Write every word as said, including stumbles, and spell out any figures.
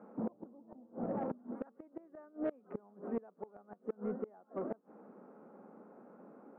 Ça fait des années qu'on suit la programmation du théâtre.